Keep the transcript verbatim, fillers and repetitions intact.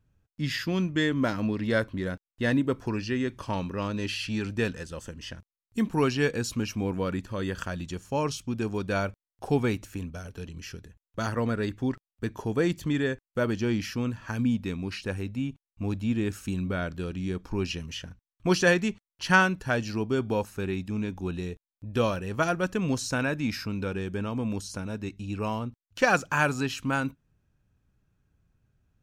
ایشون به مأموریت میرن، یعنی به پروژه کامران شیردل اضافه میشن. این پروژه اسمش مرواریدهای خلیج فارس بوده و در کویت فیلم برداری میشده. بهرام ریپور به کویت میره و به جای ایشون حمید مجتهدی مدیر فیلم برداری پروژه میشن. مجتهدی چند تجربه با فریدون گله داره و البته مستند ایشون داره به نام مستند ایران که از ارزشمند